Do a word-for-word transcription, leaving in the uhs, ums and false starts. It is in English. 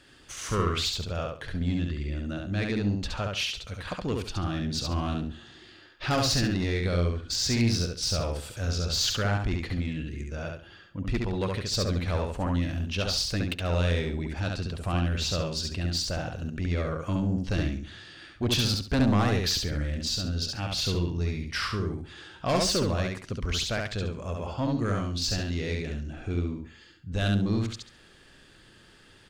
first about community, and that Megan touched a couple of times on how San Diego sees itself as a scrappy community, that when people look at Southern California and just think L A, we've had to define ourselves against that and be our own thing, which has been my experience and is absolutely true. I also like the perspective of a homegrown San Diegan who then moved